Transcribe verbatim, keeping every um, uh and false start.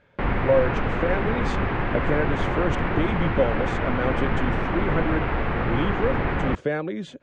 Large families. Canada's first baby bonus amounted to three hundred livres to families